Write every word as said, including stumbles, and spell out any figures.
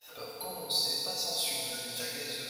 Ça doit commencer, pas sans suite de l'état gazeux.